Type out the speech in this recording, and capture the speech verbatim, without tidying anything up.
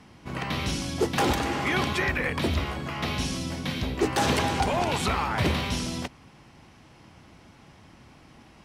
You did it! Bullseye!